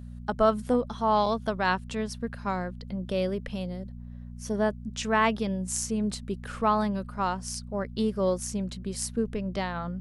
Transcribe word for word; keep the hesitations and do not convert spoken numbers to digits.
Above the hall, the rafters were carved and gaily painted, so that dragons seemed to be crawling across, or eagles seemed to be swooping down.